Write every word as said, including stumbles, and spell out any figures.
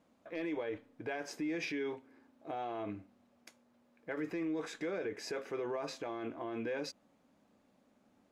Anyway, that's the issue. Um, everything looks good except for the rust on, on this.